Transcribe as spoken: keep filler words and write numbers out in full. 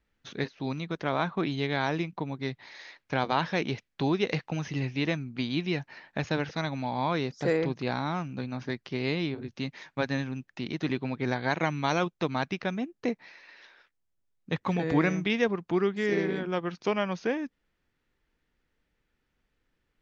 Es su único trabajo y llega alguien como que trabaja y estudia, es como si les diera envidia a esa persona, como, oye, está Sí, estudiando y no sé qué, y ti- va a tener un título y como que la agarran mal automáticamente. Es como pura sí, envidia por puro que sí. la persona, no sé,